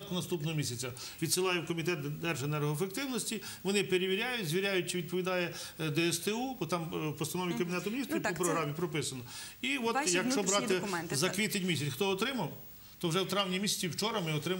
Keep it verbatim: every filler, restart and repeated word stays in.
Наступного місяця відсилаю в комітет Держенергоефективності, вони перевіряють, звіряють, чи відповідає ДСТУ, бо там в постанові Кабінету міністрів ну, по програмі прописано. І от якщо брати документи, за квітень місяць, хто отримав, то вже в травні місяці вчора ми отримали